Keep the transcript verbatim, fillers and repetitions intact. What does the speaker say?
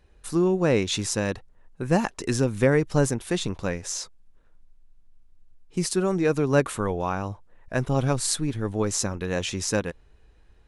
flew away, she said. "That is a very pleasant fishing place." He stood on the other leg for a while, and thought how sweet her voice sounded as she said it.